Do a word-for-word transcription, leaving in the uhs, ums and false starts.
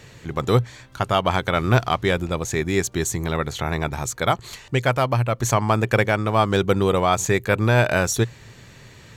පිළිබඳව කතා බහ කරන්න අපි අද දවසේදී S B S සිංහල වැඩසටහනෙන් අදහස් කරා. මේ කතා බහට අපි සම්බන්ධ කරගන්නවා මෙල්බන් නුවර වාසය කරන